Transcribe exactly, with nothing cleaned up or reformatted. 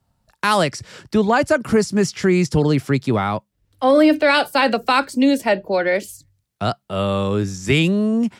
Alex, do lights on Christmas trees totally freak you out? Only if they're outside the Fox News headquarters. Uh-oh, zing.